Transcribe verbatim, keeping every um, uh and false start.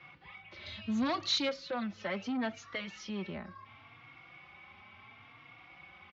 Волчье солнце, одиннадцатая серия.